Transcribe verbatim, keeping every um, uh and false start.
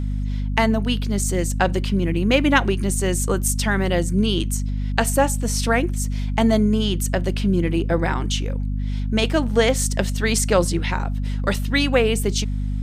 and the weaknesses of the community. Maybe not weaknesses, let's term it as needs. Assess the strengths and the needs of the community around you. Make a list of three skills you have, or three ways that you